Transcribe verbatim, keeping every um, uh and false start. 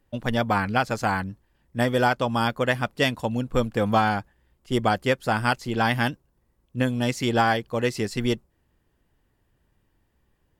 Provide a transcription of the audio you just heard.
โรงพยาบาลราชสารในเวลาต่อมาก็ได้รับแจ้งข้อมูลเพิ่มเติมว่าที่บาดเจ็บสาหัสสี่รายหั้นหนึ่งในสี่รายก็ได้เสียชีวิต